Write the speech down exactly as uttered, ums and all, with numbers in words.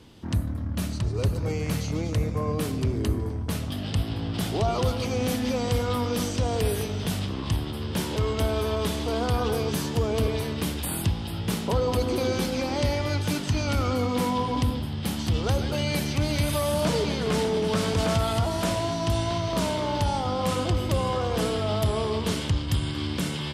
So let me dream of you. While we keep hearing the same, you never felt this way. What we could came to do. So let me dream of you. When I fall in love,